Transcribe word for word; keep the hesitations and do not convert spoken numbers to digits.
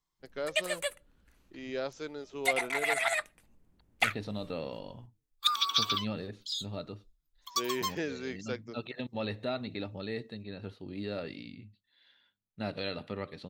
la casa y hacen en su arenero. Es que son otros... son señores, los gatos. Sí, sí, exacto. No, no quieren molestar ni que los molesten, quieren hacer su vida y... nada que ver a los perros que son